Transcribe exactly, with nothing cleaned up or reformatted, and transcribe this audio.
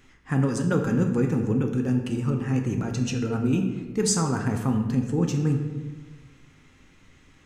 Hà Nội dẫn đầu cả nước với tổng vốn đầu tư đăng ký hơn hai tỷ ba trăm triệu đô la Mỹ, tiếp sau là Hải Phòng, Thành phố Hồ Chí Minh.